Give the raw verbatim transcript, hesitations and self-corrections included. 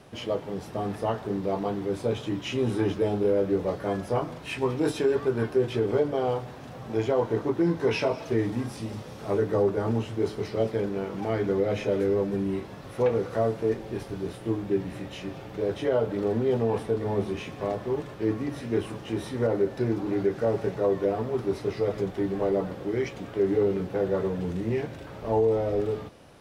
și la Constanța, când am aniversat, știi, cincizeci de ani de Radio Vacanța și mă gândesc ce repede trece vremea. Deja au trecut încă șapte ediții ale Gaudeamus desfășurate în marile orașe ale României. Fără carte este destul de dificil. De aceea, din o mie nouă sute nouăzeci și patru, edițiile succesive ale Târgului de Carte Gaudeamus, desfășurate întâi numai la București, ulterior în întreaga Românie, au